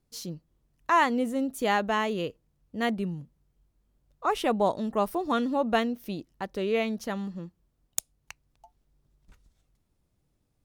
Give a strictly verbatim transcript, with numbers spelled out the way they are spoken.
a ne din tiabaa yɛ Nadimu. Ɔhwɛ bɔ nkurɔfo hɔn ho ban fi atɔyerɛnkyɛm ho.